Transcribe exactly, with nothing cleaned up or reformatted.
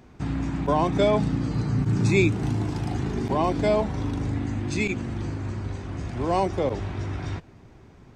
Bronco, Jeep, Bronco, Jeep, Bronco.